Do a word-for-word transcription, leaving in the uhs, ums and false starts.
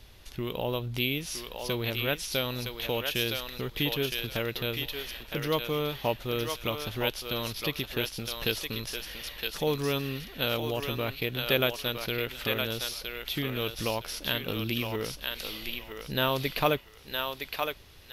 through all of these. All so we have redstone, so we torches, have redstone, repeaters, torches, comparators, repeaters, a dropper, hoppers, dropper, blocks of redstone, blocks sticky of pistons, redstone, pistons, sticky pistons, cauldron, uh, cauldron, water bucket, uh, daylight sensor, bucket, furnace, sensor, two furnace, node blocks, and a lever. And a lever. Now the color. Now the color.